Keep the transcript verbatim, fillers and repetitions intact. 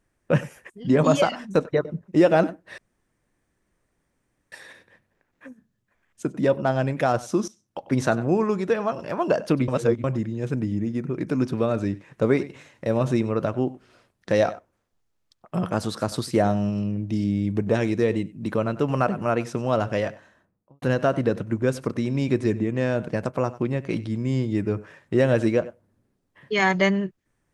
Dia masak Iya, setiap, iya kan? Setiap nanganin kasus kok pingsan mulu gitu, emang emang nggak curiga Mas Bagi sama dirinya sendiri gitu. Itu lucu banget sih. Tapi emang sih menurut aku kayak eh, kasus-kasus yang dibedah gitu ya di, di Conan tuh menarik-menarik semua lah, kayak oh, ternyata tidak terduga seperti ini kejadiannya, ternyata pelakunya kayak gini gitu. Iya nggak sih Kak? ya dan